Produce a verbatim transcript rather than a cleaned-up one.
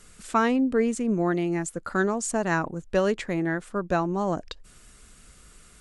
Fine breezy morning as the Colonel set out with Billy Traynor for Belmullet.